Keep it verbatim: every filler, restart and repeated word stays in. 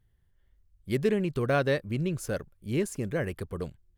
எதிர் அணி தொடாத வின்னிங் சர்வ் ஏஸ் என்று அழைக்கப்படும்.